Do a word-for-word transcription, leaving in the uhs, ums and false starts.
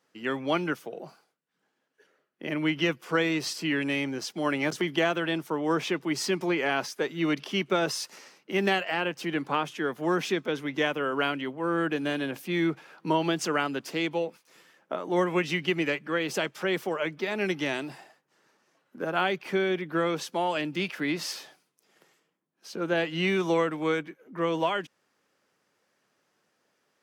You're wonderful. And we give praise to your name this morning. As we've gathered in for worship, we simply ask that you would keep us in that attitude and posture of worship as we gather around your word and then in a few moments around the table. Uh, Lord, would you give me that grace? I pray for again and again that I could grow small and decrease so that you, Lord, would grow large.